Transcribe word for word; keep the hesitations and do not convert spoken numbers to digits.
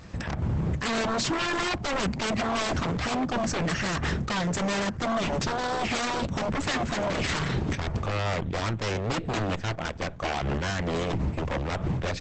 ช่วยเล่าประวัติการทำงานของท่านกงสุลนะคะก่อนจะมารับตำแหน่งที่นี่ให้ผมผู้ฟังฟังหน่อยค่ะครับก็ย้อนไปนิดนึงนะครับอาจจะก่อนหน้านี้คือผมรับราช